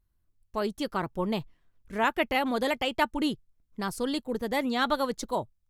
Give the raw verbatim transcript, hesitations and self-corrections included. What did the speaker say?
பைத்தியக்காரப் பொண்ணே, ராக்கெட்ட மொதல்ல டைட்டா புடி. நான் சொல்லிக் குடுத்தத ஞாபகம் வச்சுக்கோ.